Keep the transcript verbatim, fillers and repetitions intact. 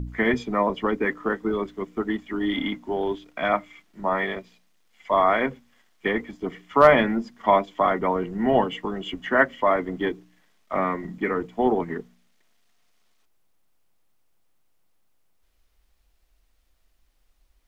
Okay, so now let's write that correctly. Let's go thirty-three equals F minus five. Okay, because the friends cost five dollars more, so we're going to subtract five and get um, get our total here.